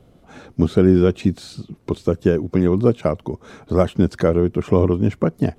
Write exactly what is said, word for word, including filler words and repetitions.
museli začít v podstatě úplně od začátku. Zvlášť Neckárovi to šlo hrozně špatně.